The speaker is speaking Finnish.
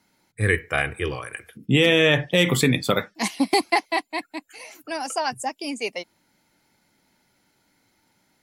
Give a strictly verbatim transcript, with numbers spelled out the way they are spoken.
erittäin iloinen. Jee, yeah. Ei kun Sini, sori. No saat säkin siitä.